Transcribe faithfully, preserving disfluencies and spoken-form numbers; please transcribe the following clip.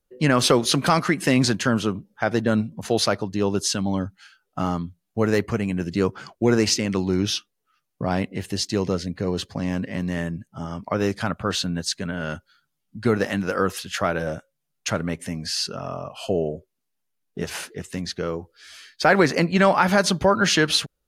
you know, so some concrete things in terms of, have they done a full cycle deal that's similar? Um, what are they putting into the deal? What do they stand to lose, right? If this deal doesn't go as planned? And then, um, are they the kind of person that's going to go to the end of the earth to try to, try to make things, uh, whole if, if things go sideways? And, you know, I've had some partnerships